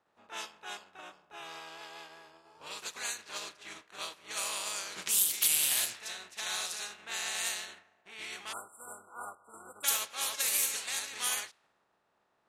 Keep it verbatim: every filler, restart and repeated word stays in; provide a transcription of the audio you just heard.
Up to the top of the hill and he marched.